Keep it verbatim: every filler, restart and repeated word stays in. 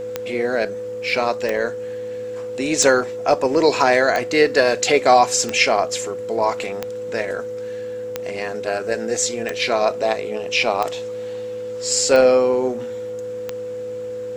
here and shot there. These are up a little higher. I did uh, take off some shots for blocking there. And uh, then this unit shot, that unit shot. So